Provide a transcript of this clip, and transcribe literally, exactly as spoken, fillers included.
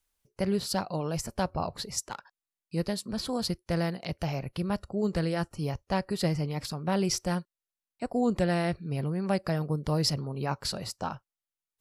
käsittelyssä olleista tapauksista, joten mä suosittelen, että herkimmät kuuntelijat jättää kyseisen jakson välistä ja kuuntelee mieluummin vaikka jonkun toisen mun jaksoista.